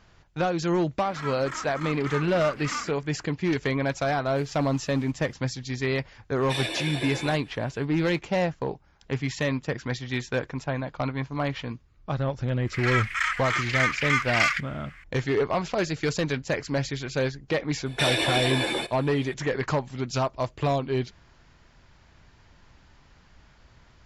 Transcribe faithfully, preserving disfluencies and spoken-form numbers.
those are all buzzwords that mean it would alert this sort of this computer thing, and I'd say, hello, someone's sending text messages here that are of a dubious nature. So be very careful if you send text messages that contain that kind of information. I don't think I need to worry. Why? Because you don't send that. No. If you, if, I suppose if you're sending a text message that says, get me some cocaine, I need it to get the confidence up, I've planted